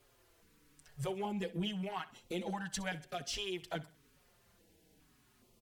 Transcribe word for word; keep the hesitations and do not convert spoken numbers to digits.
the one that we want in order to have achieved a